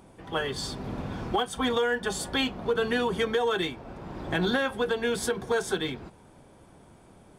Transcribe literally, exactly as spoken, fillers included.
place. Once we learn to speak with a new humility and live with a new simplicity,